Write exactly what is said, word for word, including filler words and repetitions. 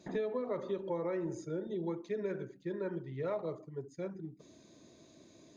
Tawa ɣef yiqerra-nsen iwakken ad fken amedya ɣef tmettant n